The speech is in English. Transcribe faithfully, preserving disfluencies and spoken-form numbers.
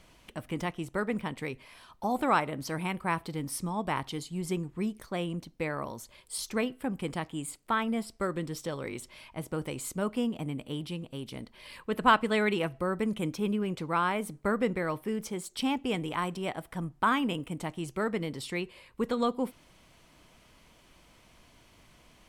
of Kentucky's bourbon country. All their items are handcrafted in small batches using reclaimed barrels, straight from Kentucky's finest bourbon distilleries, as both a smoking and an aging agent. With the popularity of bourbon continuing to rise, Bourbon Barrel Foods has championed the idea of combining Kentucky's bourbon industry with the local